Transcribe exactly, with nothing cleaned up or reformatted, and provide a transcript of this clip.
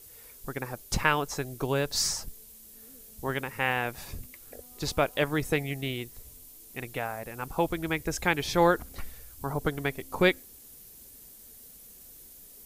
We're going to have talents and glyphs. We're going to have just about everything you need in a guide. And I'm hoping to make this kind of short. We're hoping to make it quick.